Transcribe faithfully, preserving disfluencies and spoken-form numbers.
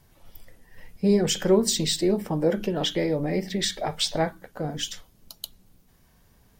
Hy omskroevet syn styl fan wurkjen as geometrysk abstrakt keunst.